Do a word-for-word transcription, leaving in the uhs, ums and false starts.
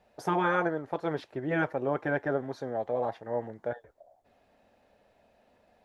بس طبعا يعني من فترة مش كبيرة، فاللي هو كده كده الموسم يعتبر عشان هو منتهي.